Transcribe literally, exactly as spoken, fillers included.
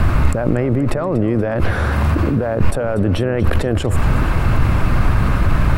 That may be telling you that, that uh, the genetic potential